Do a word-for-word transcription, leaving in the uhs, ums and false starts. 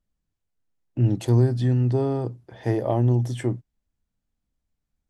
Nickelodeon'da Hey Arnold'u çok